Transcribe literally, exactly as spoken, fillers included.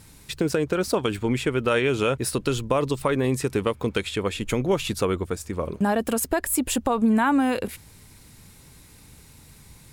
się tym zainteresować, bo mi się wydaje, że jest to też bardzo fajna inicjatywa w kontekście właśnie ciągłości całego festiwalu. Na retrospekcji przypominamy